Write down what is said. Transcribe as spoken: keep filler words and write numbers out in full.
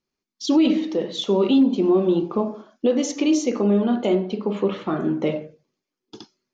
Swift, suo intimo amico, lo descrisse come un autentico furfante.